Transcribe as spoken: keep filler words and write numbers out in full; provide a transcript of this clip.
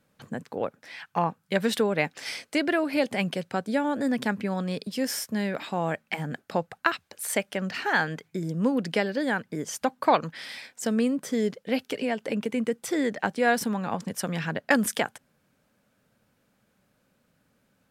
går. Ja, jag förstår det. Det beror helt enkelt på att jag, Nina Campioni, just nu har en pop-up second hand i Modgallerian i Stockholm. Så min tid räcker helt enkelt inte tid att göra så många avsnitt som jag hade önskat.